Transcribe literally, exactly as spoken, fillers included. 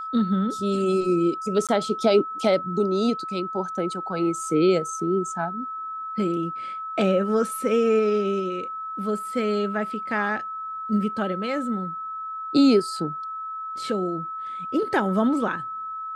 uhum. que, que você acha que é, que é bonito, que é importante eu conhecer, assim, sabe? Sei. É, você, você vai ficar em Vitória mesmo? Isso. Show. Então, vamos lá.